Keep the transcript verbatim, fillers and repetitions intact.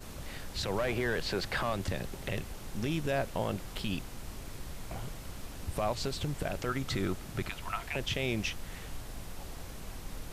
So right here it says content, and leave that on keep. File system FAT thirty-two, because we're not going to change